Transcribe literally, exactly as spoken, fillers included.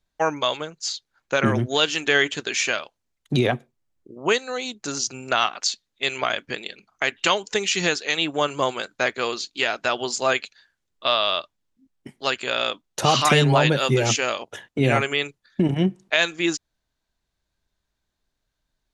more moments that are hmm legendary to the show. Yeah. Winry does not, in my opinion. I don't think she has any one moment that goes, yeah, that was like uh like a Top ten highlight moment. of the Yeah. show. You know Yeah. what I mean? hmm Envy is